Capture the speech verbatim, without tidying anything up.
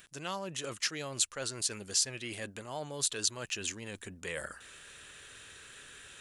The knowledge of Trion's presence in the vicinity had been almost as much as Rena could bear.